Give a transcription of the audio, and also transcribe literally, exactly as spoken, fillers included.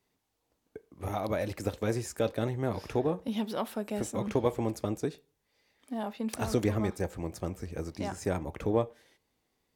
War aber ehrlich gesagt, weiß ich es gerade gar nicht mehr. Oktober? Ich habe es auch vergessen. Oktober fünfundzwanzig? Ja, auf jeden Fall. Achso, wir haben jetzt ja fünfundzwanzig, also dieses ja. Jahr im Oktober.